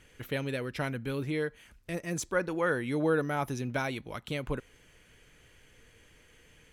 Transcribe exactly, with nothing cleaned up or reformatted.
the family that we're trying to build here, and, and spread the word. Your word of mouth is invaluable. I can't put